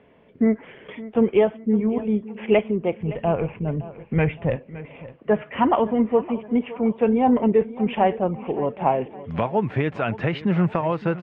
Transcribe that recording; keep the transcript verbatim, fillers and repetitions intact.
zum ersten Juli flächendeckend eröffnen möchte. Das kann aus unserer Sicht nicht funktionieren und ist zum Scheitern verurteilt. Warum? Fehlt es an technischen Voraussetzungen?